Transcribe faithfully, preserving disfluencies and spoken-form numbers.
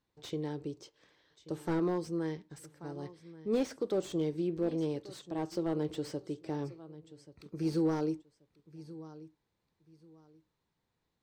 začína byť to famózne a skvelé. Neskutočne výborne je to spracované, čo sa týka vizuality.